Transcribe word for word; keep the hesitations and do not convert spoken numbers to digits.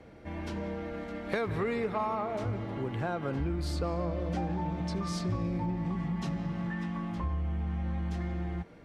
Every heart would have a new song to sing.